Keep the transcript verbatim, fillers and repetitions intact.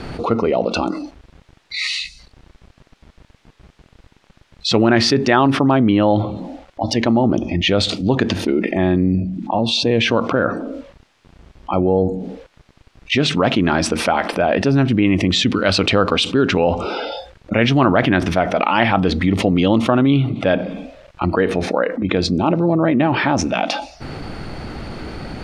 quickly all the time. So when I sit down for my meal, I'll take a moment and just look at the food, and I'll say a short prayer. I will just recognize the fact that it doesn't have to be anything super esoteric or spiritual, but I just want to recognize the fact that I have this beautiful meal in front of me, that I'm grateful for it, because not everyone right now has that.